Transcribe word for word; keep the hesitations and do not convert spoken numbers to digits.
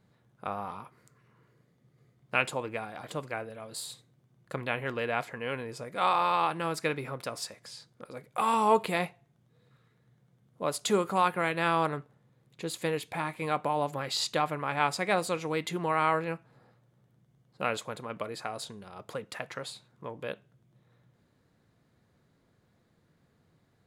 Uh, and I told the guy, I told the guy that I was coming down here late afternoon, and he's like, oh, no, it's going to be home till six. I was like, oh, okay. Well, it's two o'clock right now, and I'm just finished packing up all of my stuff in my house. I got to wait two more hours, you know. So I just went to my buddy's house and uh, played Tetris a little bit.